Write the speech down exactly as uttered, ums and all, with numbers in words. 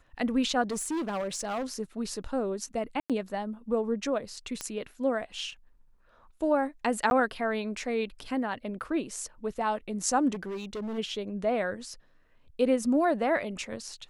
and we shall deceive ourselves if we suppose that any of them will rejoice to see it flourish. For, as our carrying trade cannot increase without in some degree diminishing theirs, it is more their interest